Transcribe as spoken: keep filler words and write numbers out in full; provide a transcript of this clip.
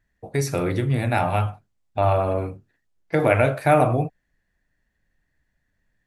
Một cái sự giống như thế nào ha. Ờ, các bạn đó khá là muốn